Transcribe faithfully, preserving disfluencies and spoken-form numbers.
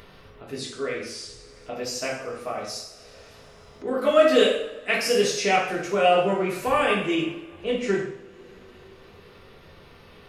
of his grace, of his sacrifice. We're going to Exodus chapter twelve, where we find the intro